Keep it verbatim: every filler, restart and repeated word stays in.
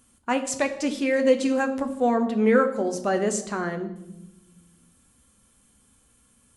I expect to hear that you have performed miracles by this time.